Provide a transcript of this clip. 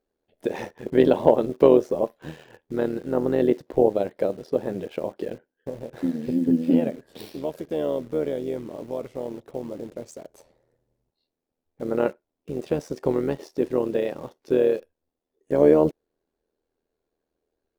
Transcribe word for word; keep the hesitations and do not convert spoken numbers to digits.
vill ha en pose-up. Men när man är lite påverkad så händer saker. Erik, vad fick dig att börja gymma? Varifrån kommer intresset? Jag menar, intresset kommer mest ifrån det att eh, jag har ju alltid